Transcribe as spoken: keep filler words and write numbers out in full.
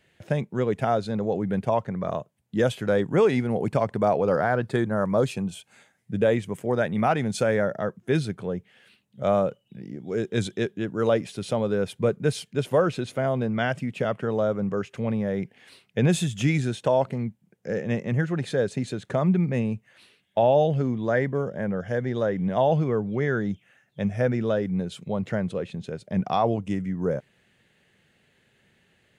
I think really ties into what we've been talking about yesterday, really even what we talked about with our attitude and our emotions the days before that. And you might even say our, our physically uh, is it, it relates to some of this. But this, this verse is found in Matthew chapter eleven, verse twenty-eight. And this is Jesus talking. And, and here's what he says. He says, "Come to me, all who labor and are heavy laden, all who are weary and heavy laden," as one translation says, "and I will give you rest."